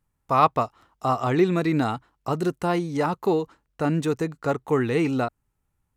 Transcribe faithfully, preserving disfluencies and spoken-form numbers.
ಪಾಪ ಆ ಅಳಿಲ್ಮರಿನ ಅದ್ರ್ ತಾಯಿ ಯಾಕೋ ತನ್ ಜೊತೆಗ್ ಕರ್ಕೊಳ್ಲೇ ಇಲ್ಲ.